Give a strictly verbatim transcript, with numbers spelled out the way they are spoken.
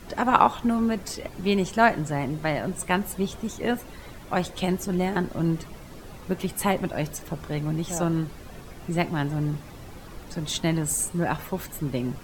Aber auch nur mit wenig Leuten sein, weil uns ganz wichtig ist, euch kennenzulernen und wirklich Zeit mit euch zu verbringen und nicht ja. so ein, wie sagt man, so ein, so ein schnelles null acht fünfzehn Ding.